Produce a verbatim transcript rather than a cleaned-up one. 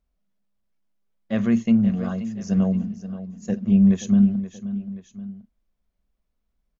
Everything in life is an omen, said the Englishman.